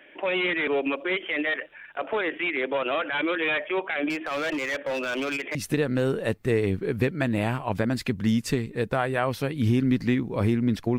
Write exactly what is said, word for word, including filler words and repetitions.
ဖွင့်ရည်တွေကိုမပေးချင်တဲ့အဖွဲ့အစည်းတွေပေါ့နော်ဒါမျိုးတွေကကြိုးကင်ပြီးဆောင်ရွက်နေတဲ့ပုံစံမျိုးလေးI det der med at øh, hvem man er og hvad man skal blive til der er jeg jo så i hele mit liv og hele min skole